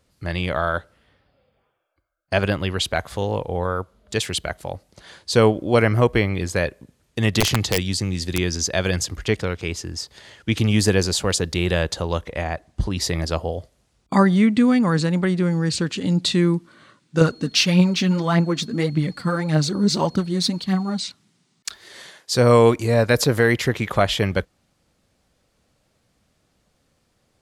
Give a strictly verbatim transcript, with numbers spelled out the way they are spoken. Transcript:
Many are evidently respectful or disrespectful. So what I'm hoping is that in addition to using these videos as evidence in particular cases, we can use it as a source of data to look at policing as a whole. Are you doing, or is anybody doing research into the, the change in language that may be occurring as a result of using cameras? So, yeah, that's a very tricky question, but